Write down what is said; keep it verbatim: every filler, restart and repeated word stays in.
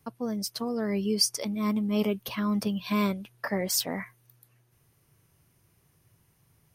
Apple Installer used an animated counting hand cursor.